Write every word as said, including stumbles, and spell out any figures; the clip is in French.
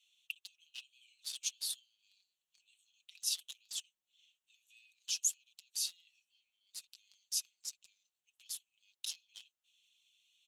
cette chanson euh, au niveau de la circulation. Il y avait un chauffeur de taxi, et vraiment c'était, c'est- c'était une personne euh, très âgée.